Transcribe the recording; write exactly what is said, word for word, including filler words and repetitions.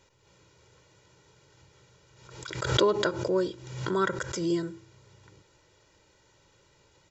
кто такой марк твен